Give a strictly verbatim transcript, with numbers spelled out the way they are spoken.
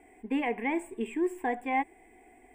They address issues such as